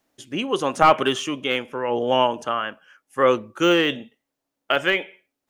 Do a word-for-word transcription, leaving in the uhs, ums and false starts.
he was on top of this shoot game for a long time, for a good, I think